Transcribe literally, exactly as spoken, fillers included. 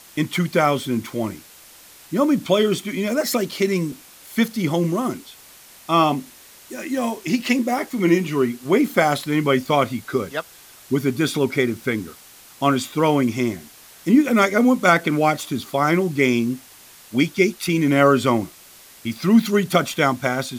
in two thousand twenty. You know how many players do? You know, that's like hitting fifty home runs. Um, you know, he came back from an injury way faster than anybody thought he could. Yep. With a dislocated finger on his throwing hand. And you and I, I went back and watched his final game, week eighteen in Arizona. He threw three touchdown passes,